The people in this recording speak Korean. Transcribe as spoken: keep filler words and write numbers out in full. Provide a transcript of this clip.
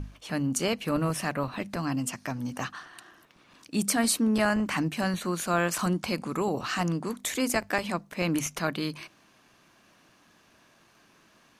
현재 변호사로 활동하는 작가입니다. 이천십 년 단편소설 선택으로 한국 추리작가협회 미스터리